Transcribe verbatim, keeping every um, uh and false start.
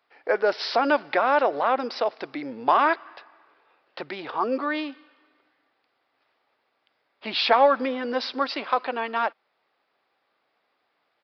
The Son of God allowed himself to be mocked, to be hungry. He showered me in this mercy. How can I not